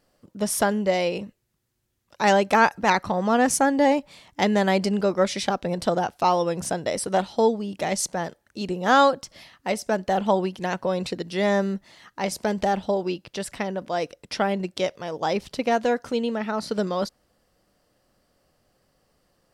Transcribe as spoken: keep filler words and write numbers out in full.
the Sunday, I like got back home on a Sunday, and then I didn't go grocery shopping until that following Sunday. So that whole week I spent eating out. I spent that whole week not going to the gym. I spent that whole week just kind of like trying to get my life together, cleaning my house for the most.